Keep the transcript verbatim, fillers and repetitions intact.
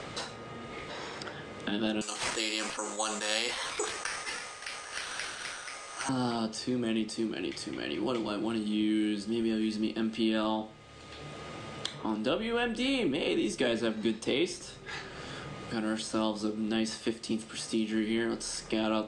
And then enough stadium for one day. Ah, too many, too many, too many. What do I want to use? Maybe I'll use me M P L on W M D. Hey, these guys have good taste. Got ourselves a nice fifteenth Prestiger here. Let's scout out